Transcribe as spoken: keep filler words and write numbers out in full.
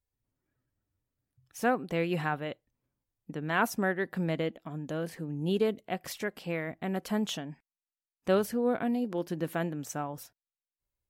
So there you have it. The mass murder committed on those who needed extra care and attention. Those who were unable to defend themselves.